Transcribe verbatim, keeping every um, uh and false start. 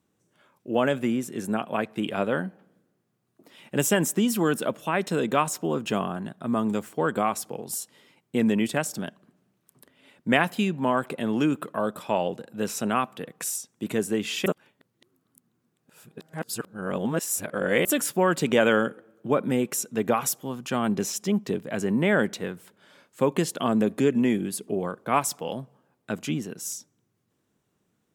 One of these is not like the other. In a sense, these words apply to the Gospel of John among the four Gospels in the New Testament. Matthew, Mark, and Luke are called the synoptics because they show. Let's explore together what makes the Gospel of John distinctive as a narrative focused on the good news or gospel of Jesus.